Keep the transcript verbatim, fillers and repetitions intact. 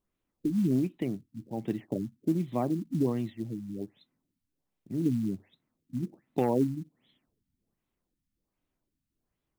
Tem um item no Counter-Strike que ele vale milhões de reais. Milhões. Não pode